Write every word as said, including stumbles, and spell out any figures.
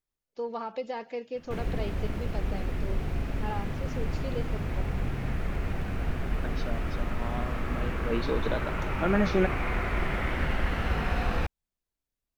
तो वहां पे जाकर के थोड़ा प्राइसिंग भी पता है, तो आराम से सोच के ले सकते हैं। अच्छा अच्छा, हाँ मैं वही सोच रहा था। और मैंने सुना